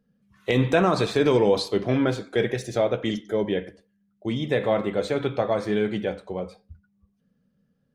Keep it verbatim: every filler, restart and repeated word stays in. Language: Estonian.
Ent tänasest eduloost võib homme kergesti saada pilke objekt, kui I D-kaardiga seotud tagasilöögid jätkuvad.